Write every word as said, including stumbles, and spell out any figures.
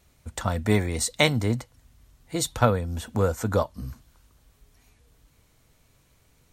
Tiberius ended, his poems were forgotten.